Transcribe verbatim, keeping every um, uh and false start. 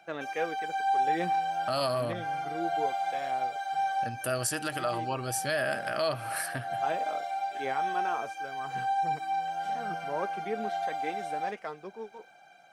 زملكاوي كده في الكليه. اه اه. ليه جروب وبتاع. انت وصلت لك الاخبار بس اه. ايوه يا عم انا اصل ما ما هو كبير مشجعين الزمالك عندكم